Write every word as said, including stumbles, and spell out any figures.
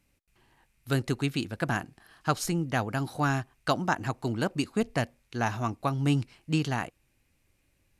Vâng, thưa quý vị và các bạn, học sinh Đào Đăng Khoa cõng bạn học cùng lớp bị khuyết tật là Hoàng Quang Minh đi lại